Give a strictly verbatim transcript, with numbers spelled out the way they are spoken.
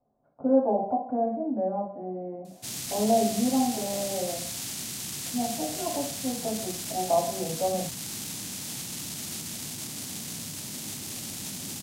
그래도 어떻게 힘내야지. 원래 일이란 게 그냥 포기하고 싶을 때도 있고, 나도 예전에